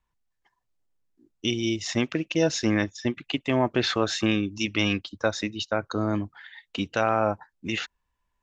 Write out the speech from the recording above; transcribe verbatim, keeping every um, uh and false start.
E sempre que é assim, né? Sempre que tem uma pessoa assim de bem que está se destacando, que está